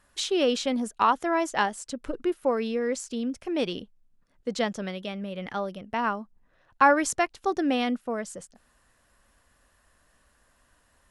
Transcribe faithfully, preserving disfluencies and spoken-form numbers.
Association has authorized us to put before your esteemed committee," the gentleman again made an elegant bow, "our respectful demand for assistance."